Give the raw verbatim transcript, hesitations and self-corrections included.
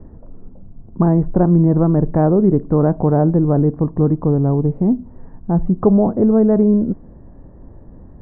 maestra Minerva Mercado, directora coral del Ballet Folclórico de la U D G, así como el bailarín